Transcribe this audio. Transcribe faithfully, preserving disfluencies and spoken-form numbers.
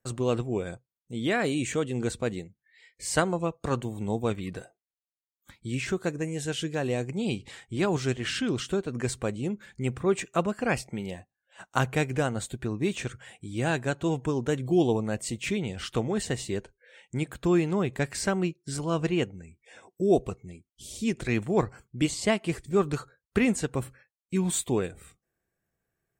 Нас было двое, я и еще один господин, самого продувного вида. Еще когда не зажигали огней, я уже решил, что этот господин не прочь обокрасть меня. А когда наступил вечер, я готов был дать голову на отсечение, что мой сосед, никто иной, как самый зловредный, опытный, хитрый вор без всяких твердых принципов и устоев.